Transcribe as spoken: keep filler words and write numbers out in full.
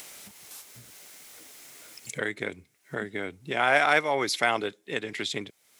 Very good. Very good. Yeah, I, I've always found it, it interesting